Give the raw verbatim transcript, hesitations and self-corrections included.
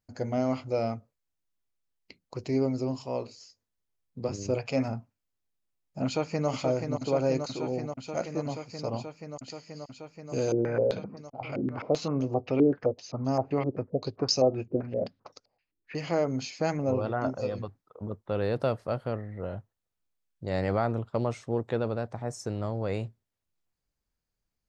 كان معايا واحدة كنت جايبها من زمان خالص، بس مم. راكنها. انا مش عارف ايه مش نوعها، عارف ايه نوع مش مكتوب عارف عليها ايه نوع اكس مش عارف ايه او، نوع مش مش عارف ايه عارف ايه نوع مش نوعها عارف ايه نوع مش الصراحة. عارف ايه نوع مش عارف ايه نوع مش عارف ايه نوع مش عارف ايه نوع مش عارف ايه نوع أه بحس ان البطارية بتاعت السماعة في واحدة كانت ممكن تفصل قبل التانية. في حاجة مش فاهم من ولا الجديدة هي دي. بط... بطاريتها في اخر، يعني بعد الخمس شهور كده بدأت احس ان هو ايه،